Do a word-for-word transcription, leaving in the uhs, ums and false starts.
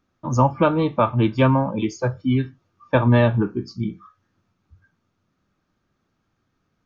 enflammés par les diamants et les saphirs, fermèrent le petit livre.